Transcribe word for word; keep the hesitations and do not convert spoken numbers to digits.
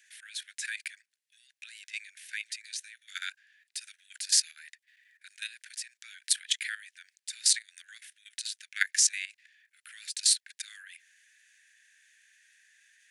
Others were taken, all bleeding and fainting as they were, to the waterside, and there put in boats which carried them, tossing on the rough waters of the Black Sea, across to Scutari.